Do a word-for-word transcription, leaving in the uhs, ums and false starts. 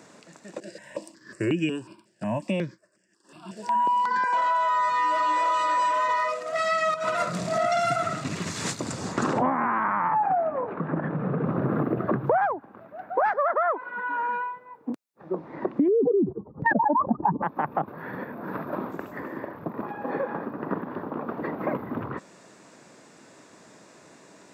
Sige. Okay.